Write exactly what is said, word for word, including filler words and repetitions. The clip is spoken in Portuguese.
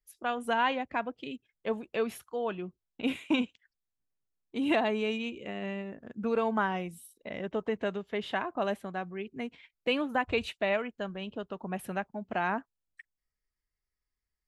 para usar e acaba que eu, eu escolho. E aí é, duram mais. É, eu tô tentando fechar a coleção da Britney. Tem os da Katy Perry também, que eu tô começando a comprar.